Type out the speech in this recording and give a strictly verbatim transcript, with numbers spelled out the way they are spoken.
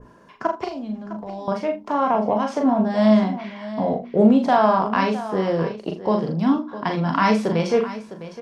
카페인 있는 거 싫다라고 하시면은 어 오미자 아이스 있거든요. 아니면 아이스 매실